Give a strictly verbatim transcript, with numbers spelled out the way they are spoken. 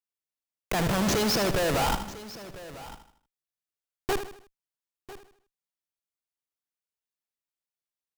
感同身受，对吧？